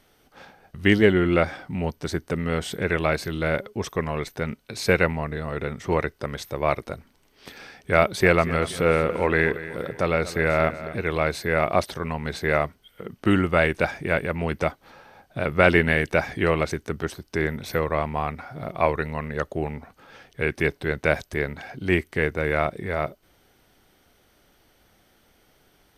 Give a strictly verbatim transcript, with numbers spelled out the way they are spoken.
viljelylle, mutta sitten myös erilaisille uskonnollisten seremonioiden suorittamista varten. Ja siellä, siellä myös oli tällaisia erilaisia astronomisia pylväitä ja, ja muita välineitä, joilla sitten pystyttiin seuraamaan auringon ja kuun ja tiettyjen tähtien liikkeitä ja, ja